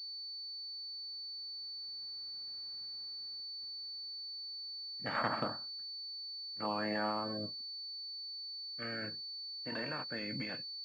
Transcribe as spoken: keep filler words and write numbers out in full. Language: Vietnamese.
Rồi, ờ ừm, thì đấy là về biển.